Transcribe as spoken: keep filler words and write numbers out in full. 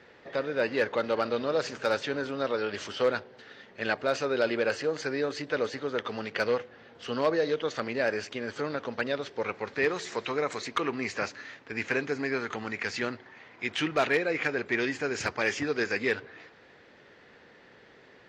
La tarde de ayer, cuando abandonó las instalaciones de una radiodifusora, en la Plaza de la Liberación se dieron cita a los hijos del comunicador, su novia y otros familiares, quienes fueron acompañados por reporteros, fotógrafos y columnistas de diferentes medios de comunicación. Itzul Barrera, hija del periodista desaparecido desde ayer,